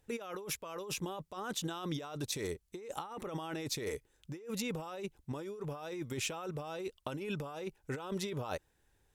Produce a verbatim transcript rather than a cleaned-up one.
આડોશ પાડોશમાં પાંચ નામ યાદ છે એ આ પ્રમાણે છે: દેવજીભાઈ, મયુરભાઈ, વિશાલભાઈ, અનિલભાઈ, રામજીભાઈ.